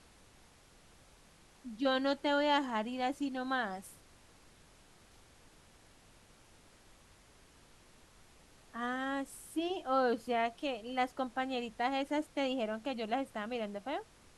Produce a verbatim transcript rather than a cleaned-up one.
Yo no te voy a dejar ir así nomás. Ah, sí, o sea que las compañeritas esas te dijeron que yo las estaba mirando feo.